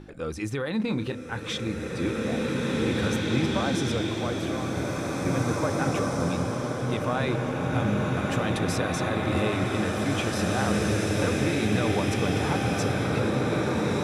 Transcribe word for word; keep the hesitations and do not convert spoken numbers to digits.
Those. Is there anything we can actually do? Because these prices are quite strong. I mean, they're quite natural. I mean, if I am um, trying to assess how to behave in a future scenario, I don't really know what's going to happen to them.